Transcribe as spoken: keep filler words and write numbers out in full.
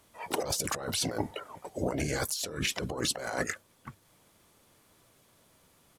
asked the tribesman when he had searched the boy's bag.